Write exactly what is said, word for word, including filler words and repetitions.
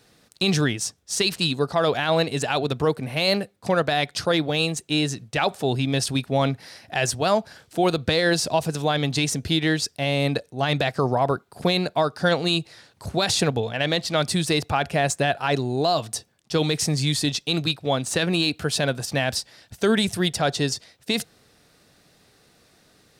Injuries. Safety, Ricardo Allen is out with a broken hand. Cornerback Trey Waynes is doubtful. He missed week one as well. For the Bears, offensive lineman Jason Peters and linebacker Robert Quinn are currently questionable. And I mentioned on Tuesday's podcast that I loved Joe Mixon's usage in week one, seventy-eight percent of the snaps, thirty-three touches, fifty